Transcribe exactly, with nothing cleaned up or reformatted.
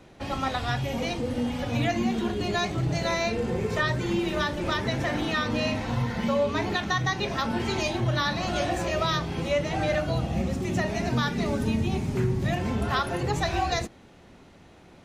कमा लगाते थे, तो धीरे धीरे जुड़ते गए जुड़ते गए शादी विवाह की बातें चली आगे। तो मन करता था कि ठाकुर जी यही बुला ले, यही सेवा दे दे मेरे को। इसके चलते तो बातें होती थी, फिर ठाकुर जी का सहयोग